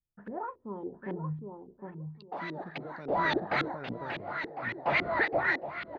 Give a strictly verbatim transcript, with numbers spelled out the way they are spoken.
¿Cómo? ¿Cómo? ¿Cómo? Sí, eso fue para, para, para, para.